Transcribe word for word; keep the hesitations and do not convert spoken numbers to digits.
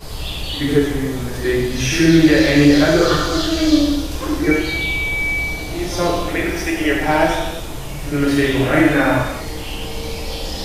Because you shouldn't get any other. You don't make a mistake in your past, the mistake right now.